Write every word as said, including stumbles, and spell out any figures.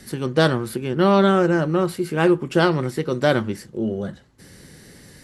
Se contaron, no sé qué. No, no, no, no, sí, sí, algo escuchábamos, no sé, contaron. Dice, uh, bueno.